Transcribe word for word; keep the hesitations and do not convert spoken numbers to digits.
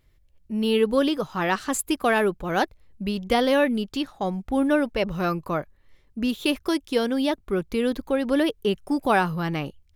নিৰ্বলীক হাৰাশাস্তি কৰাৰ ওপৰত বিদ্যালয়ৰ নীতি সম্পূৰ্ণৰূপে ভয়ংকৰ, বিশেষকৈ কিয়নো ইয়াক প্ৰতিৰোধ কৰিবলৈ একো কৰা হোৱা নাই।